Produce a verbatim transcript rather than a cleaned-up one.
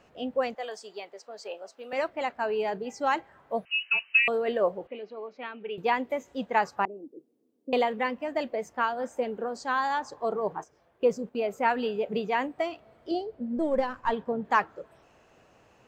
en cuenta los siguientes consejos. Primero, que la cavidad visual ocupe todo el ojo, que los ojos sean brillantes y transparentes, que las branquias del pescado estén rosadas o rojas, que su piel sea brillante y dura al contacto.